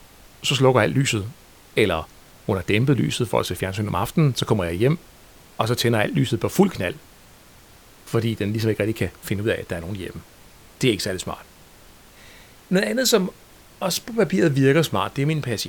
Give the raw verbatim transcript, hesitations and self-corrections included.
så slukker alt lyset. Eller under dæmpet lyset for at se fjernsyn om aftenen, så kommer jeg hjem, og så tænder alt lyset på fuld knald. Fordi den ligesom ikke rigtig kan finde ud af, at der er nogen hjemme. Det er ikke særlig smart. Noget andet, som også på papiret virker smart, det er min P S I.